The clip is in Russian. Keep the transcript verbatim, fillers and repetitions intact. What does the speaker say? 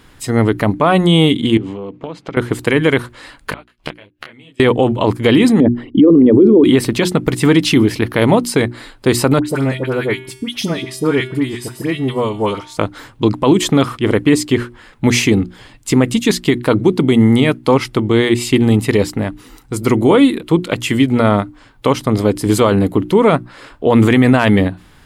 ценовой кампании, и в постерах, и в трейлерах, как такая комедия об алкоголизме, и он мне вызвал, если честно, противоречивые слегка эмоции. То есть, с одной стороны, это такая типичная история кризиса среднего возраста, благополучных европейских мужчин. Тематически как будто бы не то, чтобы сильно интересное. С другой, тут очевидно то, что называется визуальная культура. Он временами